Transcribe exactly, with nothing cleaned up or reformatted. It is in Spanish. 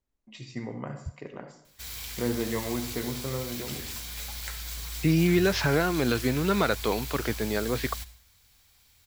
muchísimo más que las, las de John Wick. ¿Te gustan las de John Wick? Sí, vi la saga, me las vi en una maratón porque tenía algo así